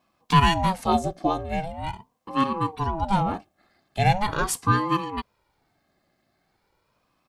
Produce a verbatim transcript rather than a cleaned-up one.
Gereğinden fazla puan verilme, verilme durumu da var. Gereğinden az puan verilme